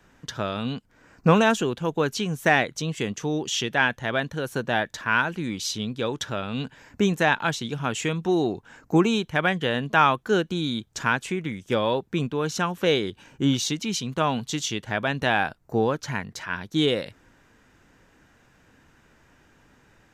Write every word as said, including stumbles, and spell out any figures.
成。农粮署透过竞赛精选出十大台湾特色的茶旅行游程，并在二十一号宣布，鼓励台湾人到各地茶区旅游，并多消费，以实际行动支持台湾的国产茶叶。